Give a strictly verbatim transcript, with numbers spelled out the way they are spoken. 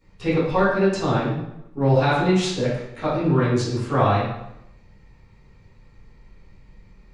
Take a part at a time, roll half an inch thick, cut in rings and fry.